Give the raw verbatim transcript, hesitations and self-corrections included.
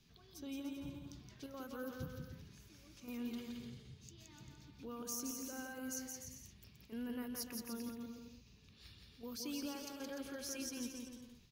So yeah, whatever. And we'll see you guys in the next one. We'll see you guys later for season